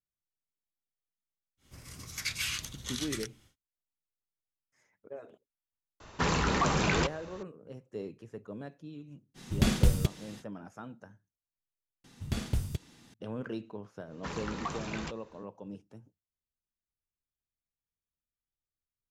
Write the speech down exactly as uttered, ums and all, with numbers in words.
Chigüire. Bueno, chigüire es algo este, que se come aquí en Semana Santa. Es muy rico, o sea, no sé en qué momento lo, lo comiste.